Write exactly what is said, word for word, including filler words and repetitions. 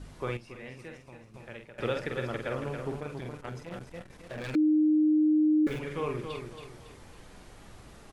coincidencias con caricaturas que te marcaron un poco en tu infancia. También mucho Luchito.